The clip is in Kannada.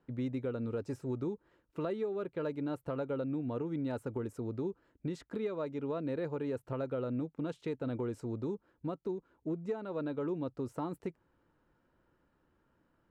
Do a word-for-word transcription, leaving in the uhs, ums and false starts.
ಬೀದಿಗಳನ್ನು ರಚಿಸುವುದು, ಫ್ಲೈಓವರ್ ಕೆಳಗಿನ ಸ್ಥಳಗಳನ್ನು ಮರುವಿನ್ಯಾಸಗೊಳಿಸುವುದು, ನಿಷ್ಕ್ರಿಯವಾಗಿರುವ ನೆರೆಹೊರೆಯ ಸ್ಥಳಗಳನ್ನು ಪುನಶ್ಚೇತನಗೊಳಿಸುವುದು ಮತ್ತು ಉದ್ಯಾನವನಗಳು ಮತ್ತು ಸಾಂಸ್ಥಿಕ